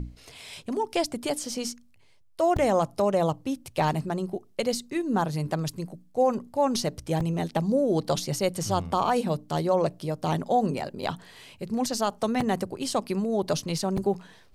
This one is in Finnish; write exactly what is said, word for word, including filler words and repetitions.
Ja mulla kesti, tiedätkö, siis todella, todella pitkään, että mä niinku edes ymmärsin tämmöistä niinku kon- konseptia nimeltä muutos ja se, että se saattaa mm. aiheuttaa jollekin jotain ongelmia. Että mulla se saattoi mennä, että joku isokin muutos, niin se on niinku